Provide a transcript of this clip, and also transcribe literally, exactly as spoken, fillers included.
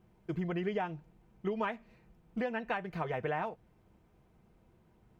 คือพิมพ์วันนี้หรือยังรู้ไหมเรื่องนั้นกลายเป็นข่าวใหญ่ไปแล้ว